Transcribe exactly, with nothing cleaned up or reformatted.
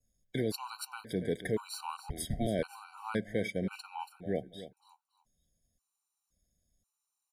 It was expected that Kobe would supply high-pressure metamorphic rocks.